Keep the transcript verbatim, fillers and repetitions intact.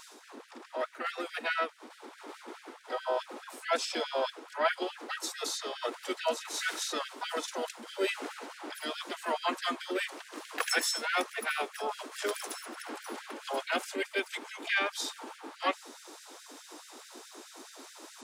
Uh, currently we have uh, a fresh uh, drywall. That's this uh, two thousand six uh, Power Stroke dually. If you're looking for a one-ton dually, next to that we have uh, two uh, F three fifty crew cabs. One